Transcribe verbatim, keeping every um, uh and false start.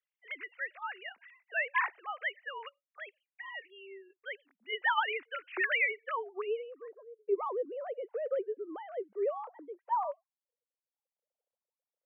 And it's for audio. So I asked him, I was like, so, like, have you, like, is the audio still true? Like, are you still waiting for something to be wrong with me? Like, I swear, like, this is my, like, real authentic self.